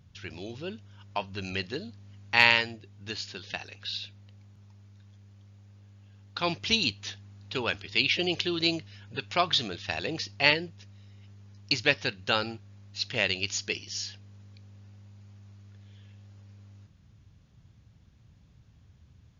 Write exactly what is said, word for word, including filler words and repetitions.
removal of the middle and distal phalanx. Complete toe amputation, including the proximal phalanx, and is better done sparing its base.